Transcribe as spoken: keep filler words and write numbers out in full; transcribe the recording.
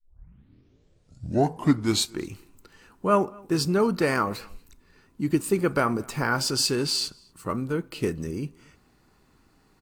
What could this be? Well, there's no doubt you could think about metastasis from the kidney.